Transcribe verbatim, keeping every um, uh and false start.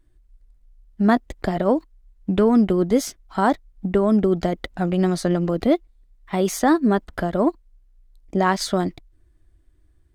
மத் கரோ, don't do this or don't do that அப்படின்னு நம்ம சொல்லும்போது ஐசா மத் கரோ. Last one